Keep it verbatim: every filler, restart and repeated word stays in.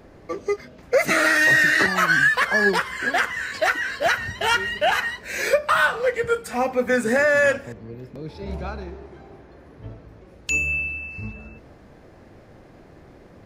Oh, ah, look at the top of his head. Oh shit, he got it.